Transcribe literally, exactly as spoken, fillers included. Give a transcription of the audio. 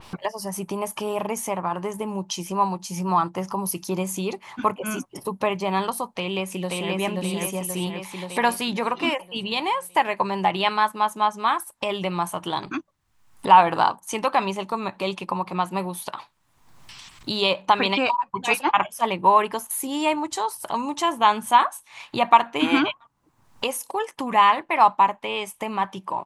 O sea, sí tienes que reservar desde muchísimo, muchísimo antes, como si quieres ir, porque sí Mm, se súper llenan los hoteles y los Airbnbs y así. Pero sí, yo creo que si vienes, te recomendaría más, más, más, más el de Mazatlán. ujú. La verdad, siento que a mí es el, come- el que como que más me gusta. Y eh, también hay Porque como muchos bailan. carros alegóricos. Sí, hay muchos, hay muchas danzas. Y aparte Ujú. es cultural, pero aparte es temático.